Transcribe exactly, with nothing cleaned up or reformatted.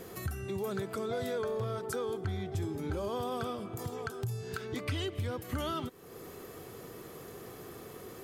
ìwọ nìkan ló yẹ wá tóbi jù lọ. You keep your promise.